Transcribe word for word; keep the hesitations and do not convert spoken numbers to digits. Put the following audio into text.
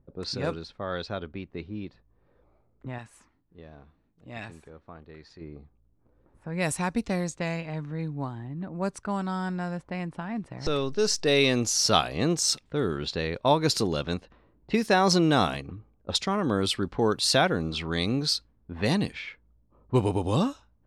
episode yep. as far as how to beat the heat. Yes. Yeah. Yes. You can go find A C. So yes, happy Thursday, everyone. What's going on uh, this day in science, Eric? So this day in science, Thursday, August eleventh, two thousand nine, astronomers report Saturn's rings vanish. What, what, what, what?